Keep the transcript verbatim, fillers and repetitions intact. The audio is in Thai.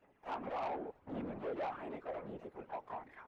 ทางเรามีเงินเยียวยาให้ในกรณีที่คุณออกก่อนครับ